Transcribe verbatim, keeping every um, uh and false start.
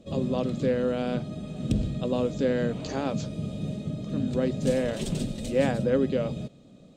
a lot of their uh, a lot of their cav. Put them right there. Yeah, there we go.